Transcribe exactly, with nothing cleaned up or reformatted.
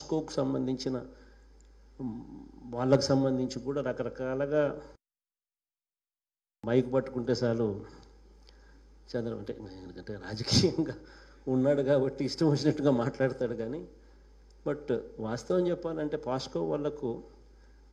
స్కోకు సంబంధించిన వాళ్ళకు సంబంధించి కూడా రకరకాలుగా మైక్ పట్టుకుంటే చాలు చంద్ర అంటే ఎందుకంటే రాజకీయంగా ఉన్నాడు కాబట్టి ఇష్టం వచ్చినట్టుగా మాట్లాడతాడు కానీ బట్ వాస్తవం చెప్పాలంటే పాస్కో వాళ్ళకు